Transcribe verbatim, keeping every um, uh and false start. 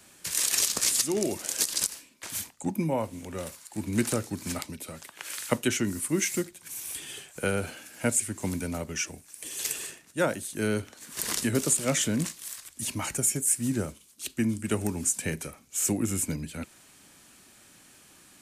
So, guten Morgen oder guten Mittag, guten Nachmittag. Habt ihr schön gefrühstückt? Äh, herzlich willkommen in der Nabelshow. Ja, ich, äh, ihr hört das Rascheln. Ich mache das jetzt wieder. Ich bin Wiederholungstäter. So ist es nämlich.